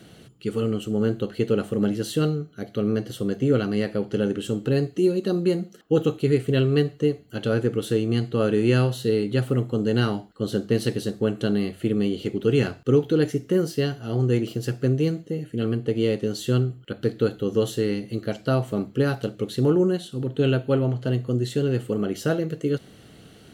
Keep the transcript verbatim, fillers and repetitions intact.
que fueron en su momento objeto de la formalización, actualmente sometidos a la medida cautelar de prisión preventiva, y también otros que finalmente, a través de procedimientos abreviados, eh, ya fueron condenados con sentencias que se encuentran eh, firmes y ejecutoriadas. Producto de la existencia aún de diligencias pendientes, finalmente aquella detención respecto de estos doce encartados fue ampliada hasta el próximo lunes, oportunidad en la cual vamos a estar en condiciones de formalizar la investigación